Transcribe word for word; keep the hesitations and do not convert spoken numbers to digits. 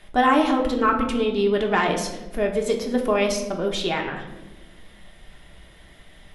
but I hoped an opportunity would arise for a visit to the forests of Oceania.